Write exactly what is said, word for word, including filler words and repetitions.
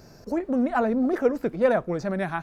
อุ้ยมึงนี่อะไรมึงไม่เคยรู้สึกเหี้ยอะไรกับกูเลยใช่ไหมเนี่ยฮะ